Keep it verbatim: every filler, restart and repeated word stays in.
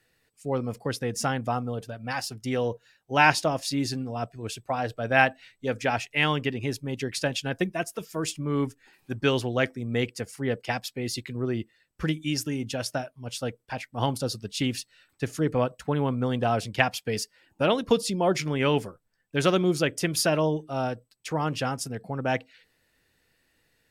for them. Of course, they had signed Von Miller to that massive deal last offseason. A lot of people were surprised by that. You have Josh Allen getting his major extension. I think that's the first move the Bills will likely make to free up cap space. You can really pretty easily adjust that, much like Patrick Mahomes does with the Chiefs, to free up about twenty-one million dollars in cap space. That only puts you marginally over. There's other moves like Tim Settle, uh, Teron Johnson, their cornerback.